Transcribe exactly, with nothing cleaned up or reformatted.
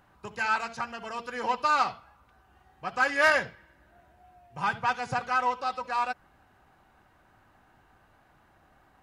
तो क्या आरक्षण में बढ़ोतरी होता? बताइए। भाजपा का सरकार होता तो क्या आरक्षण